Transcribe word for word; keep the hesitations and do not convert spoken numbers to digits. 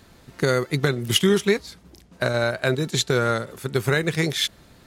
Ik, uh, ik ben bestuurslid uh, en dit is de, de verenigings...